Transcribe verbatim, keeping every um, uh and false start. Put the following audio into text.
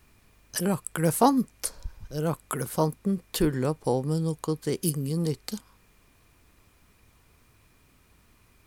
Raklefant. Raklefanten tulla på med noe til ingen nytte.